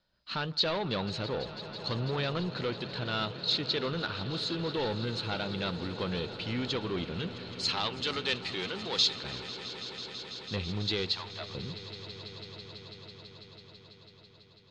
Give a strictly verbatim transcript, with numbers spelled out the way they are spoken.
한자어 명사로 겉모양은 그럴듯하나 실제로는 아무 쓸모도 없는 사람이나 물건을 비유적으로 이루는 사음절로 된 표현은 무엇일까요? 네, 이 문제의 정답은